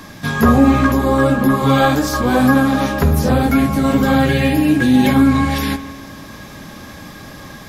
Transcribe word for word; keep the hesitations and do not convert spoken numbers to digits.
Kumpul buah suara, tak ditur hari ini yang